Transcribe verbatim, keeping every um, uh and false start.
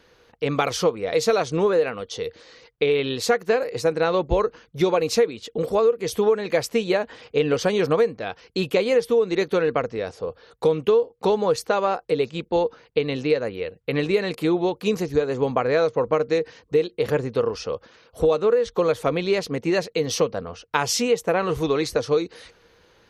en Varsovia. Es a las nueve de la noche. El Shakhtar está entrenado por Jovanišević, un jugador que estuvo en el Castilla en los años noventa y que ayer estuvo en directo en el partidazo. Contó cómo estaba el equipo en el día de ayer, en el día en el que hubo quince ciudades bombardeadas por parte del ejército ruso. Jugadores con las familias metidas en sótanos. Así estarán los futbolistas hoy